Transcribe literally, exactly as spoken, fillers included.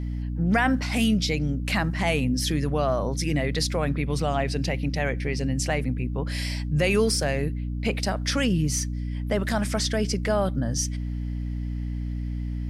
rampaging campaigns through the world, you know, destroying people's lives and taking territories and enslaving people, they also picked up trees. They were kind of frustrated gardeners.